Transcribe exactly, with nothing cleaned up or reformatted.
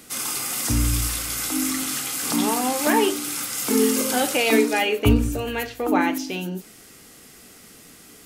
All right. Okay, everybody. Thanks so much for watching.